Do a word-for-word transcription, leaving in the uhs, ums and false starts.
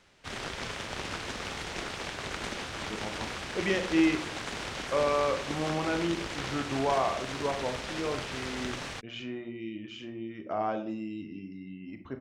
Eh bien, et euh, mon, mon ami, je dois, je dois partir. J'ai, j'ai, j'ai à aller et préparer.